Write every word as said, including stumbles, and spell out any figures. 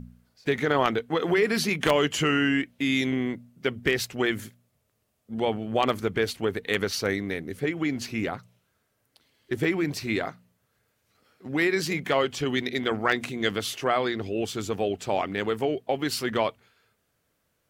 They're going to under. Where does he go to in the best we've, well, one of the best we've ever seen then? If he wins here, if he wins here, where does he go to in, in the ranking of Australian horses of all time? Now, we've all obviously got